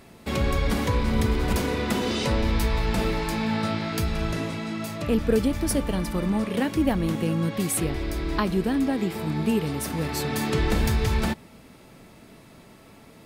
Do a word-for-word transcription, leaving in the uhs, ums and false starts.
El proyecto se transformó rápidamente en noticia, ayudando a difundir el esfuerzo.